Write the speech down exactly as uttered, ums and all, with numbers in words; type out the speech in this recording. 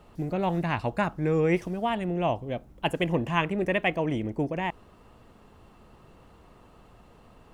มึงก็ลองด่าเขากลับเลยเขาไม่ว่าอะไรมึงหรอกแบบอาจจะเป็นหนทางที่มึงจะได้ไปเกาหลีเหมือนกูก็ได้